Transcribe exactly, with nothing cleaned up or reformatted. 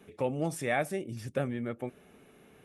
cómo se hace y yo también me pongo